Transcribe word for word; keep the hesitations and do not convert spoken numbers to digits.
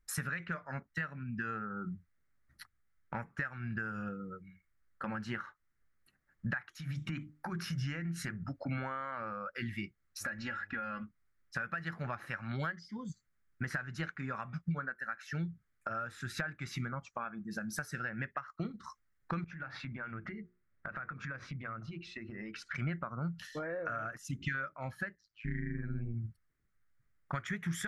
c'est vrai qu'en termes de, en termes de, comment dire, d'activité quotidienne, c'est beaucoup moins euh, élevé. C'est-à-dire que ça ne veut pas dire qu'on va faire moins de choses, mais ça veut dire qu'il y aura beaucoup moins d'interactions euh, sociales que si maintenant tu pars avec des amis. Ça, c'est vrai. Mais par contre, comme tu l'as si bien noté, enfin, comme tu l'as si bien dit, exprimé, pardon, ouais, ouais. Euh, c'est que, en fait, tu, quand tu es tout seul,